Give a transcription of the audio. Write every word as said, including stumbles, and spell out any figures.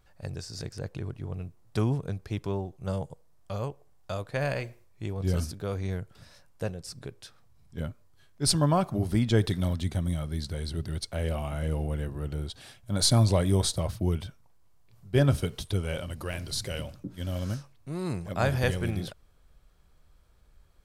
And this is exactly what you want to do. And people know, oh, okay, he wants yeah. us to go here. Then it's good. Yeah. There's some remarkable V J technology coming out these days, whether it's A I or whatever it is. And it sounds like your stuff would benefit to that on a grander scale. You know what I mean? Mm, I have been...